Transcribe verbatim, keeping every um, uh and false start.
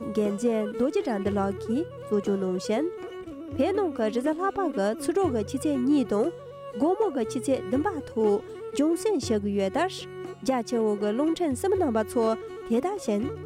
genjen doji jan de la ki zojo nong shen pe nong ge zhe la ba ge ciro ge qi zhe ni dong go mo ge qi zhe den ba tu jong sen xie ge yue da jia che wo ge long chen sem na ba cuo tie da xian